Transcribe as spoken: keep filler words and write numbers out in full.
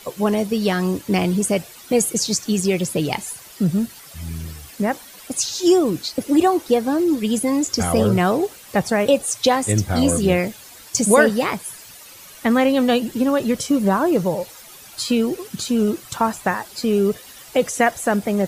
one of the young men, he said, Miss, it's just easier to say yes. Mm-hmm. Mm. Yep. It's huge. If we don't give them reasons to Power. say no, that's right. It's just easier to Worth. say yes. And letting them know, you know what, you're too valuable to to toss that, to accept something that